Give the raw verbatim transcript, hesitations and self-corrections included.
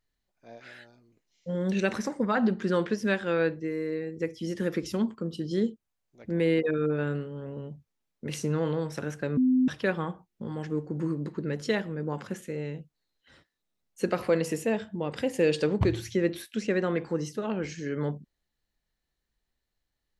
Euh, Hum, J'ai l'impression qu'on va de plus en plus vers euh, des, des activités de réflexion, comme tu dis. d'accord. Mais, euh, mais sinon, non, ça reste quand même par cœur, hein. On mange beaucoup, beaucoup, beaucoup de matière, mais bon, après, c'est c'est parfois nécessaire. Bon, après, c'est- je t'avoue que tout ce qu'il y avait, tout ce qu'il y avait dans mes cours d'histoire, je m'en